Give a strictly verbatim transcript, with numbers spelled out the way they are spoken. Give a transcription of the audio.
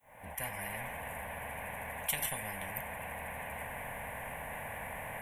Darren quatre-vingt-deux